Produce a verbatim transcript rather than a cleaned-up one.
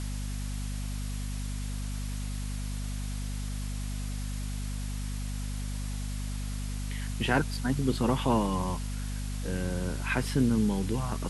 مش عارف اسماعيل بصراحة. آه، حاسس ان الموضوع